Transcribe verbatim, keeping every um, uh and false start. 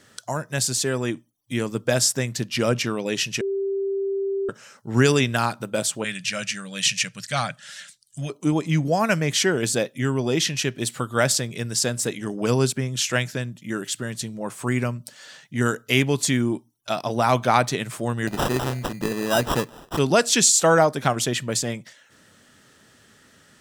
aren't necessarily, you know, the best thing to judge your relationship. Really not the best way to judge your relationship with God. What, what you want to make sure is that your relationship is progressing in the sense that your will is being strengthened, you're experiencing more freedom, you're able to uh, allow God to inform your decisions. So let's just start out the conversation by saying,